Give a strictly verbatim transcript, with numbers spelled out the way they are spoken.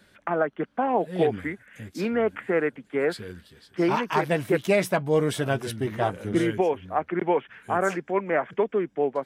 αλλά και ΠΑΟΚ Κόφι είναι εξαιρετικές. Και είναι και... Αδελφικές θα μπορούσε να τις πει κάποιος. Ακριβώς, ακριβώς. Άρα λοιπόν με αυτό το υπόβαθρο